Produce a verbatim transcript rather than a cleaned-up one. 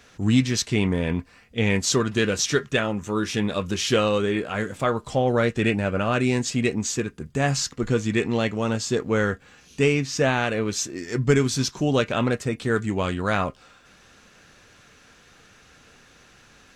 Regis came in and sort of did a stripped-down version of the show. They, I, if I recall right, they didn't have an audience. He didn't sit at the desk because he didn't like want to sit where Dave sat. It was, but it was this cool, like, I'm going to take care of you while you're out.